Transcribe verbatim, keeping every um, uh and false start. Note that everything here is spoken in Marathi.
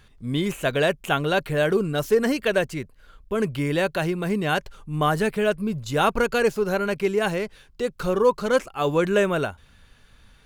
मी सगळ्यात चांगला खेळाडू नसेनही कदाचित, पण गेल्या काही महिन्यांत माझ्या खेळात मी ज्या प्रकारे सुधारणा केली आहे ते खरोखरच आवडलंय मला.